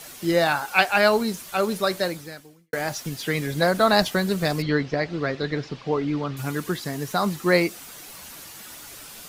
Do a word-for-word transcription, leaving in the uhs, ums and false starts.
Yeah, I, I always I always like that example when you're asking strangers. Now, don't ask friends and family. You're exactly right. They're going to support you one hundred percent. It sounds great.